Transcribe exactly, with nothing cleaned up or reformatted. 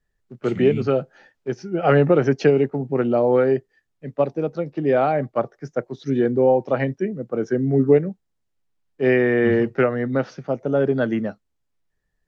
súper bien, o Sí, sea, es, a mí me parece chévere como por el lado de, en parte la tranquilidad, en parte que está construyendo a otra gente, me parece muy bueno, eh, ujú, pero a mí me hace falta la adrenalina.